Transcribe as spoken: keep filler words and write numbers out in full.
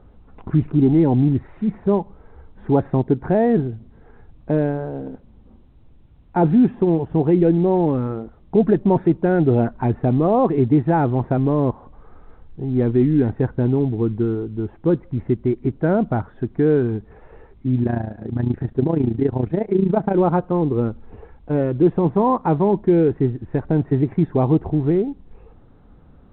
puisqu'il est né en mille six cent soixante-treize, euh, a vu son, son rayonnement euh, complètement s'éteindre à sa mort, et déjà avant sa mort, il y avait eu un certain nombre de, de spots qui s'étaient éteints parce que il a, manifestement il dérangeait, et il va falloir attendre euh, deux cents ans avant que ces, certains de ses écrits soient retrouvés.